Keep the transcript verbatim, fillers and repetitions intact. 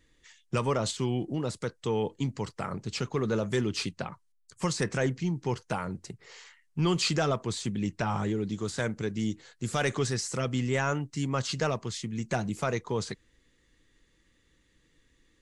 lavora su un aspetto importante, cioè quello della velocità, forse tra i più importanti. Non ci dà la possibilità, io lo dico sempre, di, di fare cose strabilianti, ma ci dà la possibilità di fare cose